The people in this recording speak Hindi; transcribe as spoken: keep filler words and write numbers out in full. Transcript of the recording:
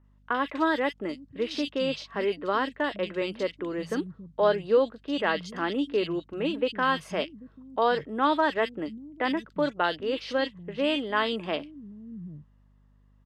आठवां रत्न ऋषिकेश हरिद्वार का एडवेंचर टूरिज्म और योग की राजधानी के रूप में विकास है और नौवां रत्न टनकपुर बागेश्वर रेल लाइन है।